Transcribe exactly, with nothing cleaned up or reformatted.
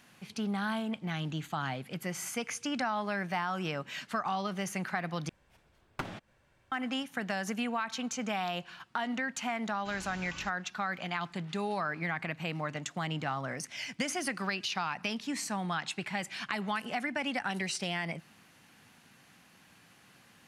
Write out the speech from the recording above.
fifty-nine ninety-five. It's a sixty dollar value for all of this incredible deal. Quantity for those of you watching today, under ten dollars on your charge card, and out the door, you're not gonna pay more than twenty dollars. This is a great shot. Thank you so much, because I want everybody to understand